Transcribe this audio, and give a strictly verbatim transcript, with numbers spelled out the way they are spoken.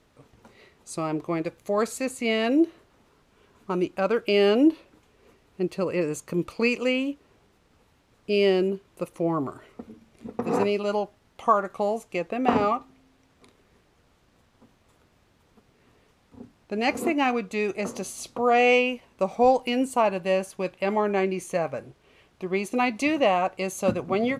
So I'm going to force this in on the other end until it is completely in the former. If there's any little particles, get them out. The next thing I would do is to spray the whole inside of this with M R ninety-seven. The reason I do that is so that when you're